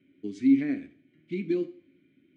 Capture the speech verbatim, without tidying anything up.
he had. He built